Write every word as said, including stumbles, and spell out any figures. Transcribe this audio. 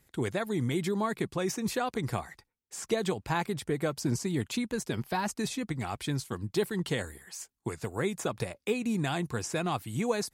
with every major marketplace and shopping cart. Schedule package pickups and see your cheapest and fastest shipping options from different carriers. With rates up to eighty-nine percent off U S